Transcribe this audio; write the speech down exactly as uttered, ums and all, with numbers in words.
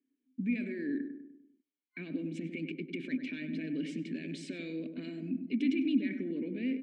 the other albums, I think at different times I listened to them. So um, it did take me back a little bit.